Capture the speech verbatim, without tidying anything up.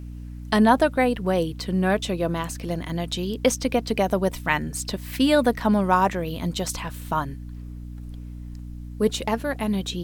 Another great way to nurture your masculine energy is to get together with friends, to feel the camaraderie and just have fun. Whichever energy